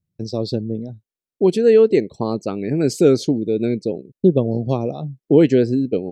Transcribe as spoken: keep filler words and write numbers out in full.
燃烧生命啊。我觉得有点夸张诶，他们社畜的那种日本文化啦，我也觉得是日本文